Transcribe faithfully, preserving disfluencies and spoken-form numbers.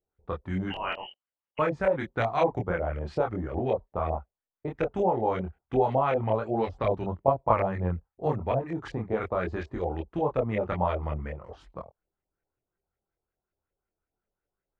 tyymaailma. Vain säilyttää alkuperäinen sävy ja luottaa, että tuolloin tuo maailmalle ulostautunut papparainen on vain yksinkertaisesti ollut tuota mieltä maailman menosta.